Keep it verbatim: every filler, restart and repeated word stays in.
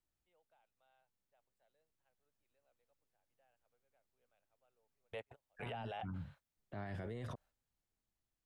มีโอกาสมาอยากปรึกษาเรื่องทางธุรกิจเรื่องอะไรนี้ก็ปรึกษาพี่ได้นะครับไว้มีโอกาสคุยกันใหม่นะครับว่าโลพี่วันนี้พี่ต้องขออนุญาตแล้วได้ครับพี่